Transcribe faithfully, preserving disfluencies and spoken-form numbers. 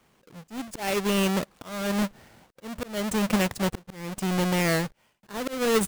deep diving on implementing connect method parenting in there. As I was